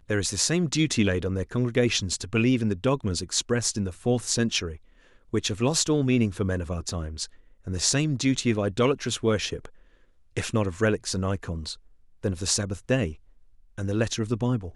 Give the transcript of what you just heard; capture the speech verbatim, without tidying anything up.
there is the same duty laid on their congregations to believe in the dogmas expressed in the fourth century, which have lost all meaning for men of our times, and the same duty of idolatrous worship, if not of relics and icons, than of the Sabbath day and the letter of the Bible.